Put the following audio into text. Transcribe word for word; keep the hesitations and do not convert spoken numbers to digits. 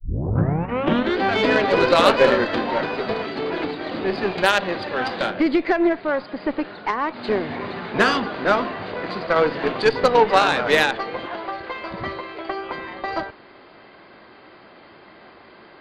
I'm hearing it was awesome. This is not his first time. Did you come here for a specific actor? No, no. It's just always good. Just the whole vibe, yeah.